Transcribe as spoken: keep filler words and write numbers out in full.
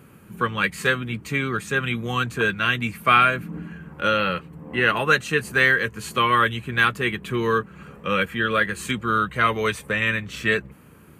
from like seventy-two or seventy-one to ninety-five. Uh, yeah, all that shit's there at the Star, and you can now take a tour uh, if you're like a super Cowboys fan and shit.